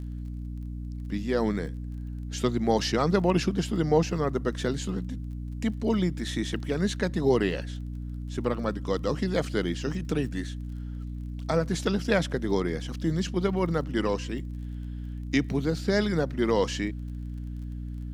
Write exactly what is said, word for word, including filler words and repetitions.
πηγαίνουν στο δημόσιο. Αν δεν μπορείς ούτε στο δημόσιο να αντεπεξέλθεις, τότε τι, τι πολίτης είσαι, ποιανής κατηγορίας στην πραγματικότητα? Όχι δεύτερης, όχι τρίτης, αλλά της τελευταίας κατηγορίας. Αυτήν που δεν μπορεί να πληρώσει ή που δεν θέλει να πληρώσει